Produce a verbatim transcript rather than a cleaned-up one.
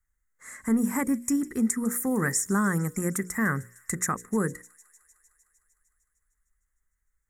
and he headed deep into a forest lying at the edge of town to chop wood.